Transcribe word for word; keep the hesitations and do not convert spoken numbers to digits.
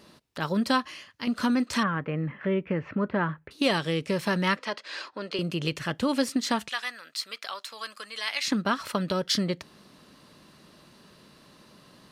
Darunter ein Kommentar, den Rilkes Mutter Pia Rilke vermerkt hat und den die Literaturwissenschaftlerin und Mitautorin Gunilla Eschenbach vom Deutschen Literatur